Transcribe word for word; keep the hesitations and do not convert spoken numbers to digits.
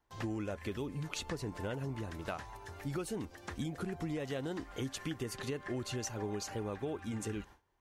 놀랍게도 육십 퍼센트나 낭비합니다. 이것은 잉크를 분리하지 않은 에이치피 데스크젯 오칠사공을 사용하고 인쇄를